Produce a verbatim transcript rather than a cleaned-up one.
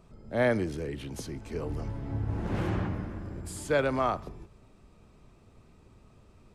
And his agency killed him. It set him up.